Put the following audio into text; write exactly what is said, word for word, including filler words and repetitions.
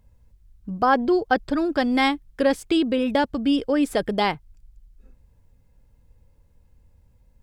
बाद्धू अत्थरूं कन्नै क्रस्टी बिल्डअप बी होई सकदा ऐ।